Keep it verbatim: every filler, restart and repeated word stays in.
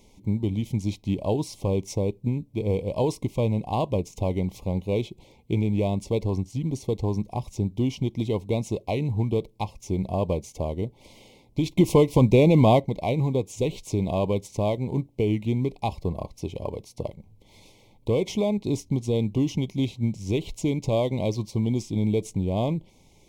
beliefen sich die Ausfallzeiten, äh, ausgefallenen Arbeitstage in Frankreich in den Jahren zweitausendsieben bis zweitausendachtzehn durchschnittlich auf ganze hundertachtzehn Arbeitstage, dicht gefolgt von Dänemark mit hundertsechzehn Arbeitstagen und Belgien mit achtundachtzig Arbeitstagen. Deutschland ist mit seinen durchschnittlichen sechzehn Tagen, also zumindest in den letzten Jahren,